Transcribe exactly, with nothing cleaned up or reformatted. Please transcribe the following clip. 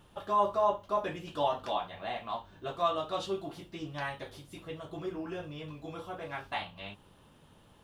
ก็ก็ก็เป็นพิธีกรก่อนอย่างแรกเนาะแล้วก็แล้วก็ช่วยกูคิดตีงานกับคิดซีเควนต์กูไม่รู้เรื่องนี้มึงกูไม่ค่อยไปงานแต่งไง